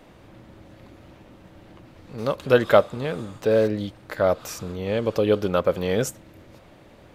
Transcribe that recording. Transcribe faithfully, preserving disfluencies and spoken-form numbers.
No, delikatnie, delikatnie, bo to jodyna pewnie jest.